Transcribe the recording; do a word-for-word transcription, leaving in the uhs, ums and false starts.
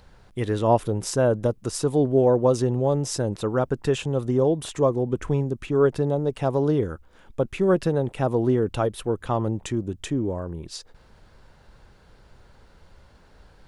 It is often said that the Civil War was in one sense a repetition of the old struggle between the Puritan and the Cavalier, but Puritan and Cavalier types were common to the two armies.